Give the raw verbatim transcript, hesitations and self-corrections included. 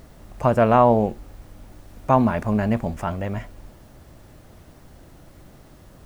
พอจะเล่าเป้าหมายพวกนั้นให้ผมฟังได้ไหม